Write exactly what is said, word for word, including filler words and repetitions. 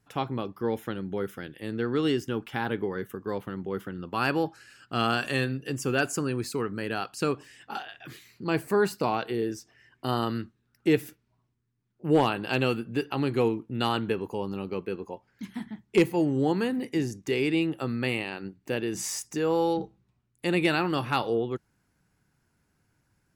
talking about girlfriend and boyfriend, and there really is no category for girlfriend and boyfriend in the Bible, uh, and and so that's something we sort of made up. So uh, my first thought is, um, if one, I know that th- I'm going to go non-biblical and then I'll go biblical. If a woman is dating a man that is still, and again, I don't know how old we're